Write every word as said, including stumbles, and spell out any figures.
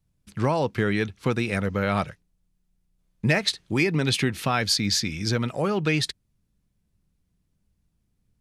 withdrawal period for the antibiotic. Next, we administered five c c of an oil-based